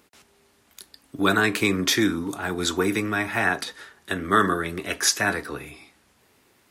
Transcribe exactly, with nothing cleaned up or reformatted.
When I came to, I was waving my hat and murmuring ecstatically.